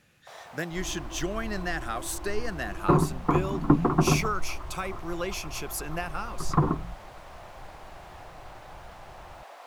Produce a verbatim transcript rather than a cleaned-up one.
then you should join in that house, stay in that house, and build church-type relationships in that house.